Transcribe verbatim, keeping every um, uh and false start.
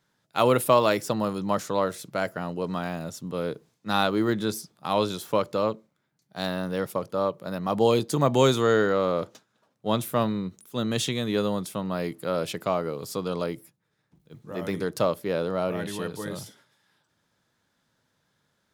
I would have felt like someone with martial arts background whipped my ass, but nah, we were just, I was just fucked up, and they were fucked up. And then my boys, two of my boys were, uh, one's from Flint, Michigan, the other one's from, like, uh, Chicago. So they're, like, rowdy. They think they're tough. Yeah, they're rowdy, rowdy and shit. So.